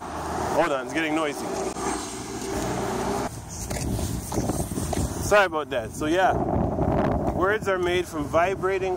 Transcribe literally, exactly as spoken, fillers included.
Hold on, it's getting noisy. Sorry about that. So yeah, words are made from vibrating